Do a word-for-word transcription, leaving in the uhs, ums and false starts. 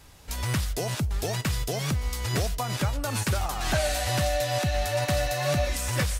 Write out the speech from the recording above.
Op, op, op, op aan Gangnam Style. Hey, sexy